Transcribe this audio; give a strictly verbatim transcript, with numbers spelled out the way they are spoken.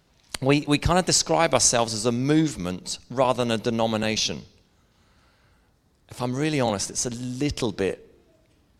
we, we kind of describe ourselves as a movement rather than a denomination. If I'm really honest, it's a little bit